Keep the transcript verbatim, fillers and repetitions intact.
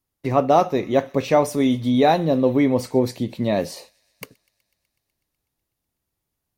згадати, як почав свої діяння новий московський князь